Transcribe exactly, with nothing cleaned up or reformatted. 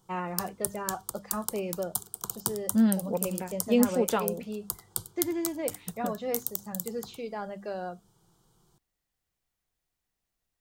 啊，然后一个叫 account payable， 就是我们可以简称它为 A P。对对对对对，然后我就会时常就是去到那个